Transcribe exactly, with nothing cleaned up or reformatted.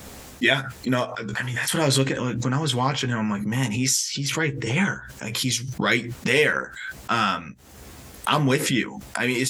Yeah, you know, I mean, that's what I was looking at. Like, when I was watching him, I'm like, man, he's he's right there. Like, he's right there. Um, I'm with you. I mean,